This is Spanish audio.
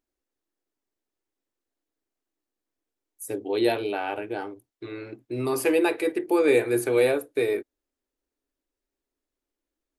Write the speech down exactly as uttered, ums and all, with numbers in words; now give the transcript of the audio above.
Cebolla larga. Mm, no sé bien a qué tipo de, de cebollas te...